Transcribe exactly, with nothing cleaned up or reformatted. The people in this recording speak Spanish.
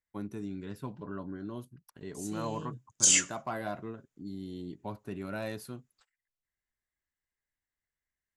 fuente de ingreso, o por lo menos eh, un ahorro que Sí, nos permita pagarlo y posterior a eso